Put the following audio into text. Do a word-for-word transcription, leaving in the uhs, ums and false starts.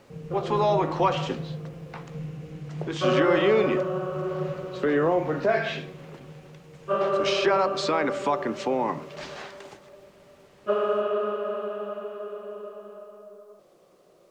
What's with all the questions? This is your union. It's for your own protection. So shut up and sign the fucking form.